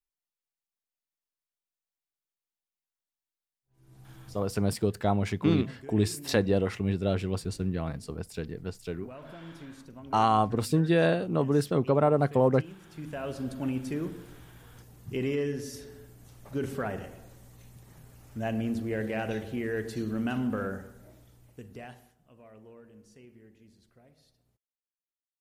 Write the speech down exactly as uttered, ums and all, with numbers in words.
Psal SMSky od kámoši kvůli, mm. kvůli středě, došlo mi, že, teda, že vlastně jsem dělal něco ve středě, ve středu. A prosím tě, no byli jsme u kamaráda na Clouda. It is Good Friday. And that means we are gathered here to remember the death of our Lord and Savior Jesus Christ.